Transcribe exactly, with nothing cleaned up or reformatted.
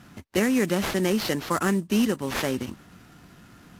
They're your destination for unbeatable savings.